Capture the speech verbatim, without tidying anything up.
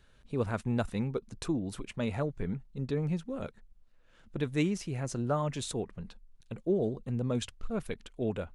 he will have nothing but the tools which may help him in doing his work. But of these he has a large assortment, and all in the most perfect order.